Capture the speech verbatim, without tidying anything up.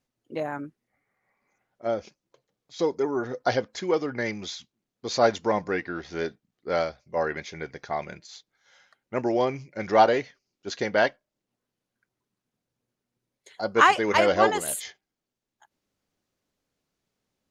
Yeah. Uh, so there were, I have two other names besides Braun Breaker that uh, Bari mentioned in the comments. Number one, Andrade just came back. I bet I, that they would have I a hell of a match.